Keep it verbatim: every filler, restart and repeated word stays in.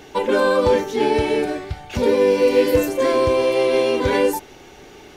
Technology,